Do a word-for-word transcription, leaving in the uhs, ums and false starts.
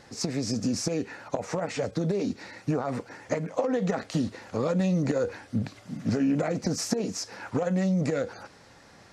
Specificity, say, of Russia today. You have an oligarchy running uh, the United States, running uh,